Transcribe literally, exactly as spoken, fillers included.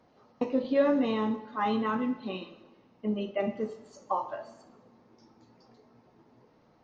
I could hear a man crying out in pain in the dentist's office.